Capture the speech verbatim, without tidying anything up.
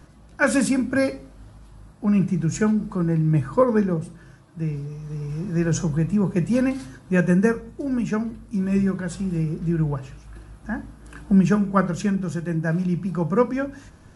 hace siempre una institución con el mejor de los, de, de, de los objetivos que tiene, de atender un millón y medio casi de, de uruguayos. ¿eh? Un millón cuatrocientos setenta mil y pico propios.